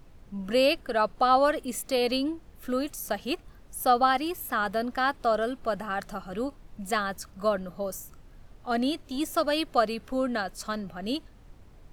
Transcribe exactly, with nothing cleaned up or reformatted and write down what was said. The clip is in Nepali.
ब्रेक र पावर स्टेयरिङ फ्लुइडसहित सवारी साधनका तरल पदार्थहरू जाँच गर्नुहोस् अनि ती सबै परिपूर्ण छन् भनी